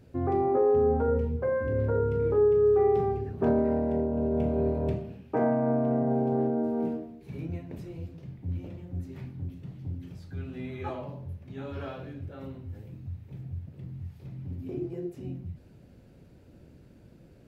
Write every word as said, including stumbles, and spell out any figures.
Ingenting, ingenting skulle jag göra utan dig. Ingenting.